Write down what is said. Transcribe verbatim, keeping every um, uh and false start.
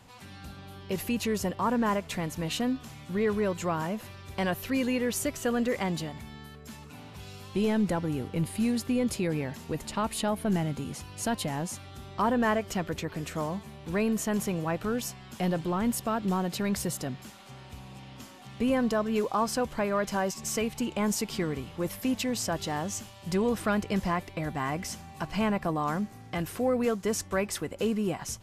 It features an automatic transmission, rear-wheel drive, and a three liter six-cylinder engine. B M W infused the interior with top-shelf amenities such as automatic temperature control, rain-sensing wipers, and a blind spot monitoring system. B M W also prioritized safety and security with features such as dual front impact airbags, a panic alarm, and four-wheel disc brakes with A B S.